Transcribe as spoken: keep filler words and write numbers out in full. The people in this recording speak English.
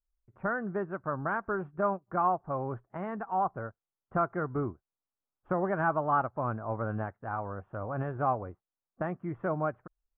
return visit from Rappers Don't Golf host and author Tucker Booth. So we're going to have a lot of fun over the next hour or so. And as always, thank you so much for